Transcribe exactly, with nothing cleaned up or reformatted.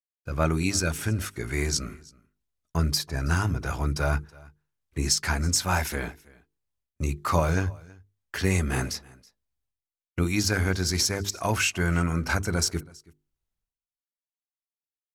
Da war Luisa fünf gewesen, und der Name darunter ließ keinen Zweifel. Nicole Clement. Luisa hörte sich selbst aufstöhnen und hatte das Gefühl,